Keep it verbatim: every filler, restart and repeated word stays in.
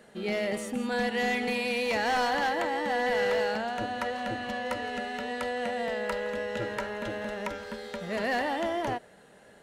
ಯಸ್ಮರಣೆಯ